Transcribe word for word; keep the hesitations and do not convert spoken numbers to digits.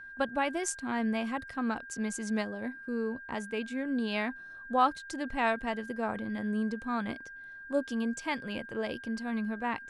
But by this time they had come up to Missus Miller, who, as they drew near, walked to the parapet of the garden and leaned upon it, looking intently at the lake and turning her back